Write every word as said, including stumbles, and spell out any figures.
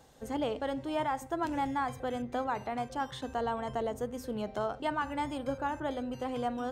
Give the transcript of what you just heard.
झाले, परंतु या रास्त मागण्यांना आजपर्यंत वाटाण्याच्या अक्षता लावण्यात आल्याचं दिसून येतं। या मागण्या दीर्घकाळ प्रलंबित राहिल्यामुळे